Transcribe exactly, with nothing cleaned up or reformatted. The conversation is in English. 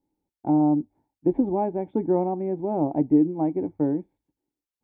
Um, this is why it's actually grown on me as well. I didn't like it at first.